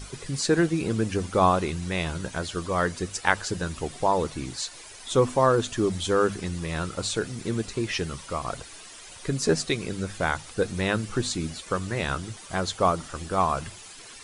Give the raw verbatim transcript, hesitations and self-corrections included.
To consider the image of God in man as regards its accidental qualities, so far as to observe in man a certain imitation of God, consisting in the fact that man proceeds from man, as God from God,